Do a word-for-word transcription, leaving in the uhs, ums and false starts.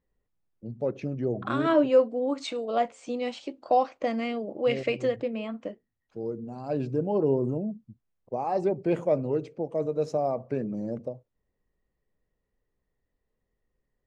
Um potinho de Ah, o iogurte. iogurte, o laticínio, acho que corta, né, o, o efeito da pimenta. Foi, mas demorou, viu? Quase eu perco a noite por causa dessa pimenta.